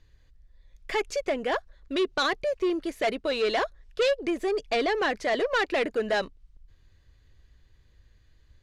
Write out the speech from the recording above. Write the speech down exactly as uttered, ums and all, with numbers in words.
ఖచ్చితంగా! మీ పార్టీ థీమ్కి సరిపోయేలా cake design ఎలా మార్చాలో మాట్లాడుకుందాం.